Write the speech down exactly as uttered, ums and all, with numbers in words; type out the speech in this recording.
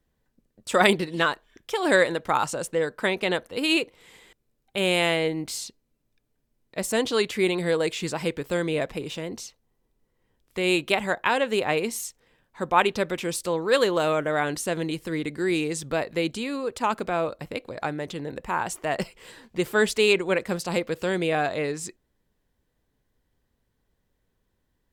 trying to not kill her in the process. They're cranking up the heat and essentially treating her like she's a hypothermia patient. They get her out of the ice. Her body temperature is still really low at around seventy-three degrees, but they do talk about, I think what I mentioned in the past, that the first aid when it comes to hypothermia is